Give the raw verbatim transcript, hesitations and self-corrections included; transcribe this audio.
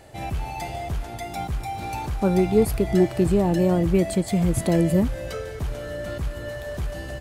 और video skip मत कीजिए, आगे और भी अच्छे अच्छे हेयर स्टाइल्स हैं।